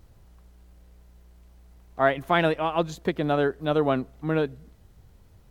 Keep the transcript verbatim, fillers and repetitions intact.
All right, and finally, I'll just pick another another one. I'm going to